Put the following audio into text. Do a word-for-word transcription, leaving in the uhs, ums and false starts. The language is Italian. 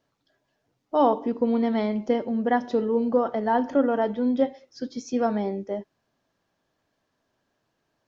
O, più comunemente, un braccio lungo e l'altro lo raggiunge successivamente.